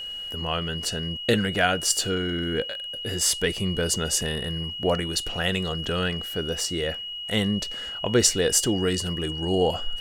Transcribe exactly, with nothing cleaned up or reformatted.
the moment. And in regards to his speaking business and, and what he was planning on doing for this year, and obviously it's still reasonably raw